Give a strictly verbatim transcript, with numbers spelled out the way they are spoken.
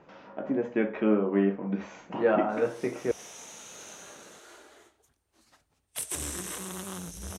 I think let's steer clear away from this. Yeah, let's take care.